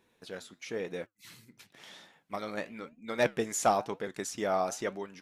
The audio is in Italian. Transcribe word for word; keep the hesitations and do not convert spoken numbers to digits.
cioè succede, ma non è, non- non è pensato perché sia, sia buon